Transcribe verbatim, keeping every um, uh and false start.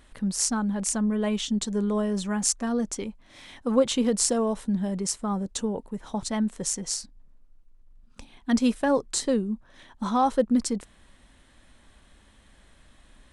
Markham's son had some relation to the lawyer's rascality, of which he had so often heard his father talk with hot emphasis. And he felt, too, a half-admitted